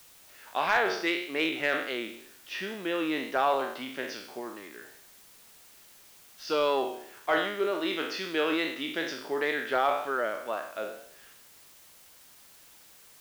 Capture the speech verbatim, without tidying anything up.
Ohio State made him a two million dollar defensive coordinator. So are you going to leave a two million dollar defensive coordinator job for a, what, a